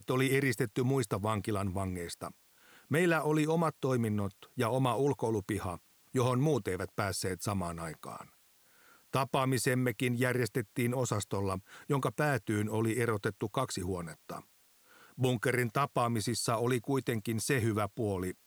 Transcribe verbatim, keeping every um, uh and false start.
oli eristetty muista vankilan vangeista. Meillä oli omat toiminnot ja oma ulkoilupiha, johon muut eivät päässeet samaan aikaan. Tapaamisemmekin järjestettiin osastolla, jonka päätyyn oli erotettu kaksi huonetta. Bunkerin tapaamisissa oli kuitenkin se hyvä puoli,